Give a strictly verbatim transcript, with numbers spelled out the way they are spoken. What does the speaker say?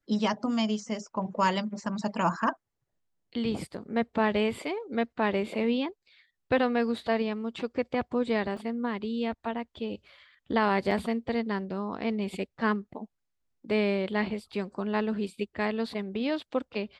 y ya tú me dices con cuál empezamos a trabajar. Listo, me parece, me parece bien, pero me gustaría mucho que te apoyaras en María para que la vayas entrenando en ese campo de la gestión con la logística de los envíos, porque